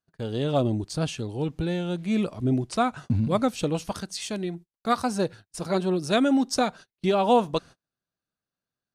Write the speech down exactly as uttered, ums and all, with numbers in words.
הקריירה הממוצע של רולפלייר רגיל, הממוצע הוא אגב שלוש וחצי שנים. ככה זה, שחקן שלו, זה הממוצע, כי הרוב...